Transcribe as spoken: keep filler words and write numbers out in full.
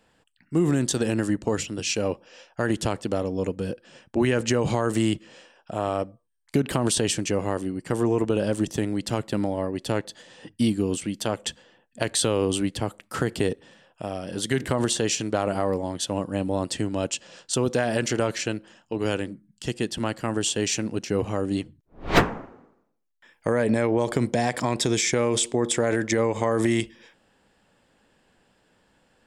Moving into the interview portion of the show, I already talked about it a little bit, but we have Joe Harvey. Uh, good conversation with Joe Harvey. We covered a little bit of everything. We talked M L R. We talked Eagles. We talked X Os. We talked cricket. Uh, it was a good conversation, about an hour long, so I won't ramble on too much. So with that introduction, we'll go ahead and kick it to my conversation with Joe Harvey. All right, now welcome back onto the show, sports writer Joe Harvey.